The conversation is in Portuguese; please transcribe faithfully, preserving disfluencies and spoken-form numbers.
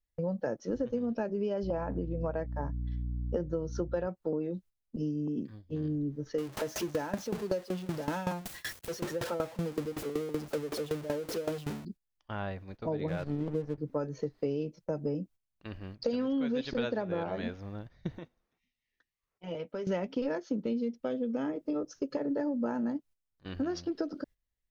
vontade. Se você tem vontade de viajar, de vir morar cá, eu dou super apoio. E, uhum. e você pesquisar, se eu puder te ajudar, se você quiser falar comigo depois, para eu te ajudar, eu te ajudo. Ai, muito com obrigado. Algumas dúvidas, o que pode ser feito, tá bem? Uhum. Tem é um coisa visto de, de trabalho mesmo, né? É, pois é, aqui assim, tem gente para ajudar e tem outros que querem derrubar, né? Uhum. Eu acho que em todo caso